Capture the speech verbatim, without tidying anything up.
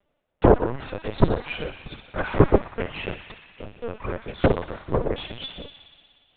Perform satisfaction. I have mentioned in the previous relationship.